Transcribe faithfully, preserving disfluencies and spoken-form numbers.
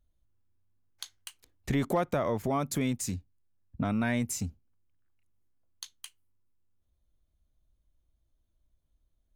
Three quarter of one twenty na ninety.